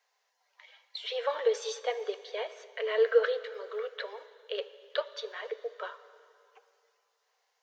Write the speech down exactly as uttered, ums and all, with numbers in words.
Suivant le système des pièces, l'algorithme glouton est optimal ou pas.